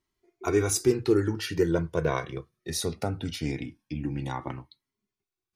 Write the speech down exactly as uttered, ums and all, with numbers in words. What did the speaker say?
Aveva spento le luci del lampadario e soltanto i ceri illuminavano.